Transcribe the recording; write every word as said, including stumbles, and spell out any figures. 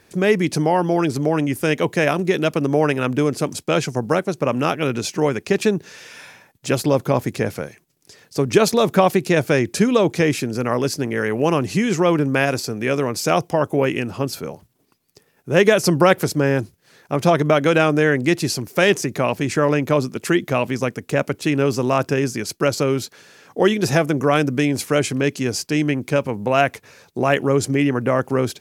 Maybe tomorrow morning's the morning you think, okay, I'm getting up in the morning and I'm doing something special for breakfast, but I'm not going to destroy the kitchen. Just Love Coffee Cafe. So Just Love Coffee Cafe, two locations in our listening area, one on Hughes Road in Madison, the other on South Parkway in Huntsville. They got some breakfast, man. I'm talking about go down there and get you some fancy coffee. Charlene calls it the treat coffees, like the cappuccinos, the lattes, the espressos. Or you can just have them grind the beans fresh and make you a steaming cup of black, light roast, medium, or dark roast.